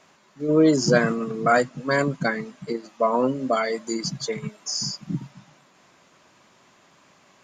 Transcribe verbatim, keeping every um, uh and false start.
Urizen, like mankind, is bound by these chains.